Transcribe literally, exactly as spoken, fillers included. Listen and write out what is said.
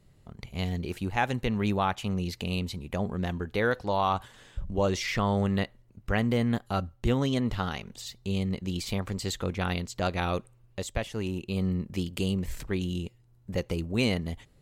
And if you haven't been rewatching these games and you don't remember, Derek Law was shown, Brendan, a billion times in the San Francisco Giants dugout, especially in the game three that they win.